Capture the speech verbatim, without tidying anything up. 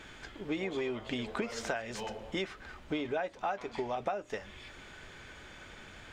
we will be criticized if we write articles about them.